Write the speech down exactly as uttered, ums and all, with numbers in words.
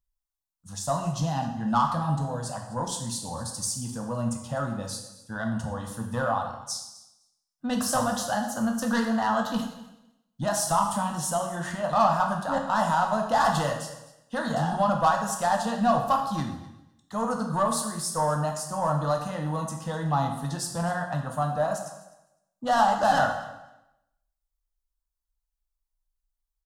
If you're selling a jam, you're knocking on doors at grocery stores to see if they're willing to carry this through inventory for their audience. Makes so much sense, and that's a great analogy. Yeah, stop trying to sell your shit. Oh, I have a, I have a gadget. Here, yeah. Do you want to buy this gadget? No, fuck you. Go to the grocery store next door and be like, hey, are you willing to carry my fidget spinner at your front desk? Yeah, I better.